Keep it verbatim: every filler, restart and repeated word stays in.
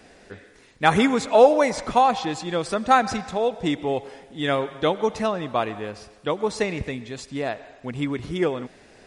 Now, he was always cautious. You know, sometimes he told people, you know, don't go tell anybody this. Don't go say anything just yet when he would heal. And